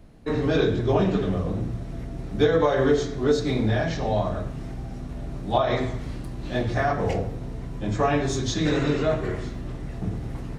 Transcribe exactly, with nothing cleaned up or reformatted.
Committed to going to the moon, thereby risk, risking national honor, life, and capital in trying to succeed in these efforts.